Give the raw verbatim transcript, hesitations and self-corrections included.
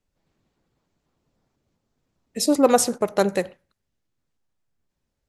Eso es lo más importante.